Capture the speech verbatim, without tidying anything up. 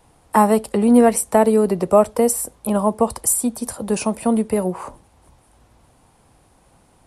Avec l'Universitario de Deportes, il remporte six titres de champion du Pérou.